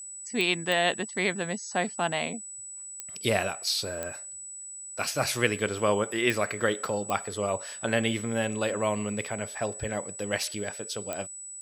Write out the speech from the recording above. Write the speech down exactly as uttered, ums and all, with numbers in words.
between the, the three of them is so funny. Yeah, that's uh, that's that's really good as well. It is like a great callback as well. And then even then later on when they're kind of helping out with the rescue efforts or whatever,